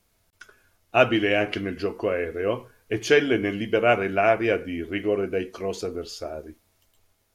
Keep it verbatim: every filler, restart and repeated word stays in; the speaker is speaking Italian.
Abile anche nel gioco aereo, eccelle nel liberare l'area di rigore dai cross avversari.